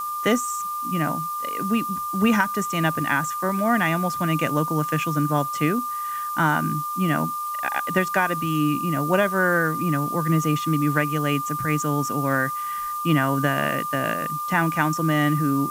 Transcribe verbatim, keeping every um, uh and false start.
this, you know, we we have to stand up and ask for more. And I almost want to get local officials involved too. Um, you know, there's got to be, you know, whatever, you know, organization maybe regulates appraisals, or, you know, the the town councilman who